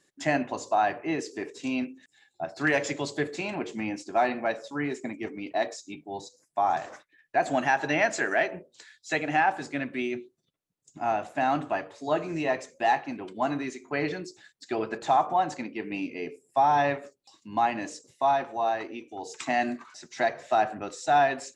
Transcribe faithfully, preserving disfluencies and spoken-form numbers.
ten plus five is fifteen. Uh, three x equals fifteen, which means dividing by three is going to give me x equals five. That's one half of the answer, right? Second half is going to be uh, found by plugging the x back into one of these equations. Let's go with the top one. It's going to give me a five minus five y equals ten. Subtract five from both sides.